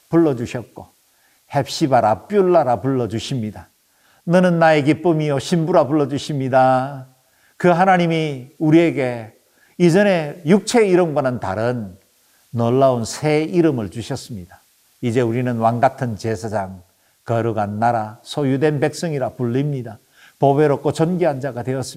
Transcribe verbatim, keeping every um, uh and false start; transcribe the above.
불러주셨고 헵시바라 뷸라라 불러주십니다. 너는 나의 기쁨이요 신부라 불러주십니다. 그 하나님이 우리에게 이전에 육체의 이름과는 다른 놀라운 새 이름을 주셨습니다. 이제 우리는 왕같은 제사장, 거룩한 나라, 소유된 백성이라 불립니다. 보배롭고 존귀한 자가 되었습니다.